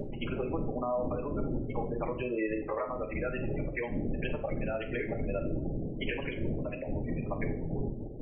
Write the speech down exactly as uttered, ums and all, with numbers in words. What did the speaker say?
Incluso después con una hoja de ruta con desarrollo de, de programas de actividades de información de empresas para generar empleo y para generar. Y creemos que es fundamental.